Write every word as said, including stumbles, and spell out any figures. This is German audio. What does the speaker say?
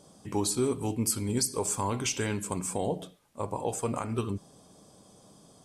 Die Busse wurden zunächst auf Fahrgestellen von Ford, aber auch von anderen